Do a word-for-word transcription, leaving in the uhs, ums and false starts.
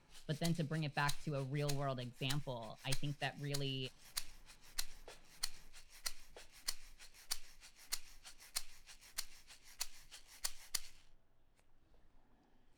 But then to bring it back to a real world example, I think that really